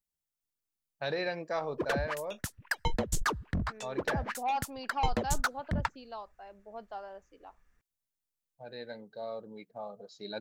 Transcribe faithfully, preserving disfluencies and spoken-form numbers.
हरे रंग का होता है और और क्या? बहुत मीठा होता है, बहुत रसीला होता है, बहुत ज्यादा रसीला। हरे रंग का और मीठा और रसीला।